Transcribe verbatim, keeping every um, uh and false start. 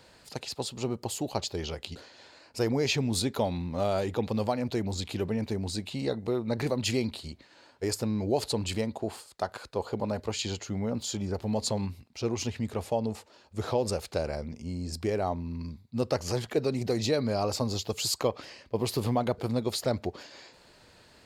w taki sposób, żeby posłuchać tej rzeki. Zajmuję się muzyką e, i komponowaniem tej muzyki, robieniem tej muzyki, jakby nagrywam dźwięki. Jestem łowcą dźwięków, tak to chyba najprościej rzecz ujmując, czyli za pomocą przeróżnych mikrofonów wychodzę w teren i zbieram, no tak, za chwilkę do nich dojdziemy, ale sądzę, że to wszystko po prostu wymaga pewnego wstępu.